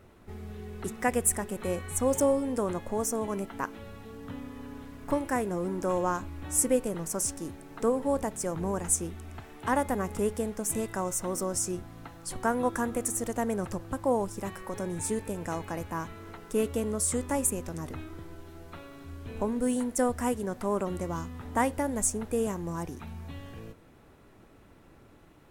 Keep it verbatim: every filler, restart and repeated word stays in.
いっかげつかけて創造運動の構想を練った。今回の運動はすべての組織、同胞たちを網羅し、新たな経験と成果を創造し、所感を貫徹するための突破口を開くことに重点が置かれた経験の集大成となる。本部委員長会議の討論では大胆な進呈案もあり、